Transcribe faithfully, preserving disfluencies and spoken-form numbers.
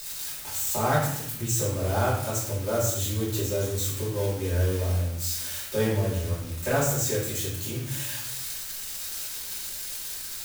Fakt by som rád aspoň raz v živote zažil Super Bowl vyhrajú Lions. To je môj život. Krásne sviatky všetkým.